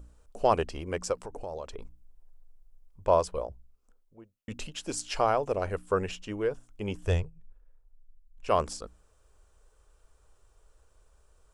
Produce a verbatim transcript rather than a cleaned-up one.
Quantity makes up for quality. Boswell. Would you teach this child that I have furnished you with anything? Johnson.